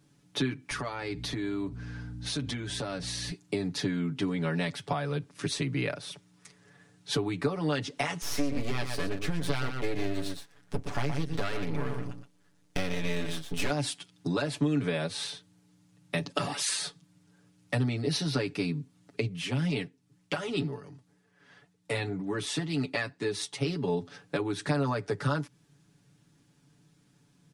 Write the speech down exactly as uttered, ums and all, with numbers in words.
to try to seduce us into doing our next pilot for C B S. So we go to lunch at C B S, and it turns out it is the private dining room. And it is just Les Moonves and us. And I mean, this is like a, a giant dining room. And we're sitting at this table that was kind of like the conference.